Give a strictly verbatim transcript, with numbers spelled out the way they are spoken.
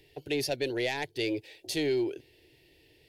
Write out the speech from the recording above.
companies have been reacting to